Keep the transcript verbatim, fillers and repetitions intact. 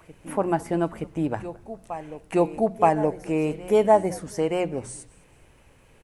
formación objetiva, que ocupa lo que queda de sus cerebros.